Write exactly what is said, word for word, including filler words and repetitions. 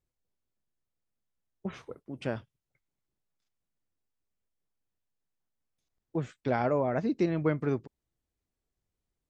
Uf, pucha. Uf, claro, ahora sí tienen buen presupuesto.